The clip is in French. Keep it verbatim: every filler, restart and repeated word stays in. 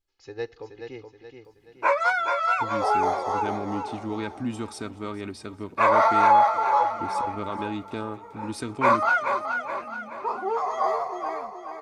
C'est d'être compliqué. Oui, c'est vraiment multijoueur. Il y a plusieurs serveurs. Il y a le serveur européen, le serveur américain, le serveur...